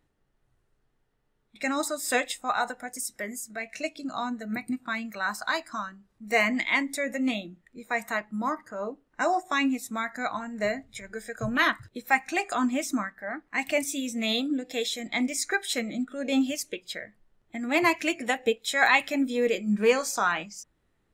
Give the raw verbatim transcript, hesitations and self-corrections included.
You can also search for other participants by clicking on the magnifying glass icon. Then enter the name. If I type Marco, I will find his marker on the geographical map. If I click on his marker, I can see his name, location, and description, including his picture. And when I click the picture, I can view it in real size.